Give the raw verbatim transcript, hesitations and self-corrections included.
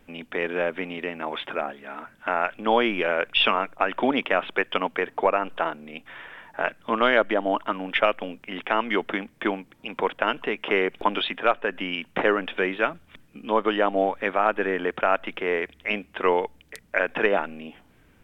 per venire in Australia. Uh, noi uh, ci sono alcuni che aspettano per quaranta anni. Uh, noi abbiamo annunciato un, il cambio più, più importante, che quando si tratta di parent visa, noi vogliamo evadere le pratiche entro uh, tre anni.